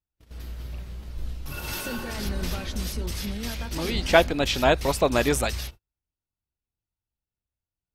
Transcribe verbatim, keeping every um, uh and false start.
Ну и Чапи начинает просто нарезать.